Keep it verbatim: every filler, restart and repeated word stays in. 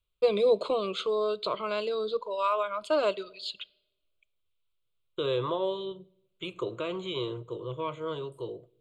也没有空说早上来遛一次狗啊，晚上再来遛一次。对，猫比狗干净，狗的话身上有狗